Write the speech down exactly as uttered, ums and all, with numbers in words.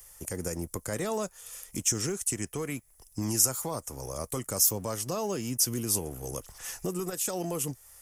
никогда не покоряла и чужих территорий не захватывала, а только освобождала и цивилизовывала. Но для начала можем